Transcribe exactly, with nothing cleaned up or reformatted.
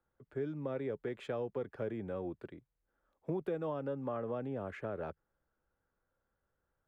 Film મારી અપેક્ષાઓ પર ખરી ન ઉતરી. હું તેનો આનંદ માણવાની આશા રાખ